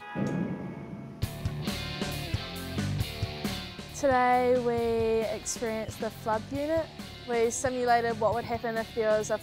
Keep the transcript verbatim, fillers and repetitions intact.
Today we experienced the flood unit. We simulated what would happen if there was a